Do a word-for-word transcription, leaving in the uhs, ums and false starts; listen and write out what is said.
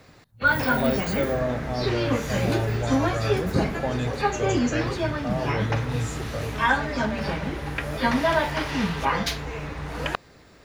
like several other phonics daum 경유자는 경남 아파트입니다.